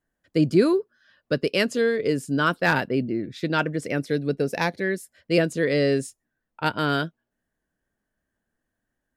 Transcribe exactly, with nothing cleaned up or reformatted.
They do, but the answer is not that. They do should not have just answered with those actors. The answer is, uh-uh.